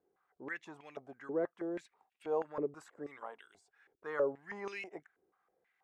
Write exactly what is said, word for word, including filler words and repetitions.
Rich is one of the directors, Phil one of the screenwriters. They are really